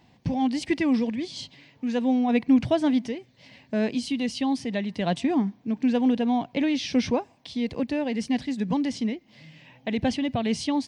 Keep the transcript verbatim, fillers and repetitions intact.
Pour en discuter aujourd'hui, nous avons avec nous trois invités, euh, issus des sciences et de la littérature. Donc, nous avons notamment Héloïse Chauchois, qui est auteure et dessinatrice de bande dessinée. Elle est passionnée par les sciences